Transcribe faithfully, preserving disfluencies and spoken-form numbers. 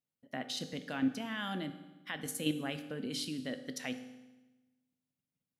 that ship had gone down and had the same lifeboat issue that the Titanic.